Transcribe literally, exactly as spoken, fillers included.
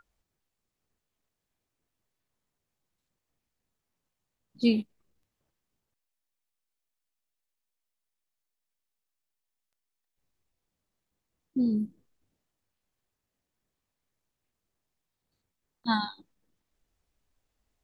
जी। हम्म। हाँ।